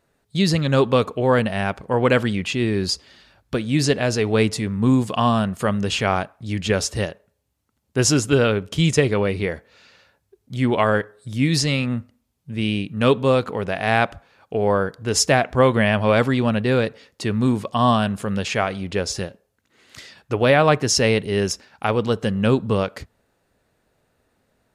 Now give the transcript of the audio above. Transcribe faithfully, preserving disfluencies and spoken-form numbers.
using a notebook or an app or whatever you choose, but use it as a way to move on from the shot you just hit. This is the key takeaway here. You are using the notebook or the app or the stat program, however you want to do it, to move on from the shot you just hit. The way I like to say it is I would let the notebook